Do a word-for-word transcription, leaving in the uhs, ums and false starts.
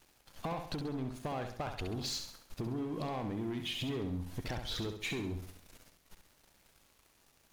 After winning five battles, the Wu army reached Ying, the capital of Chu.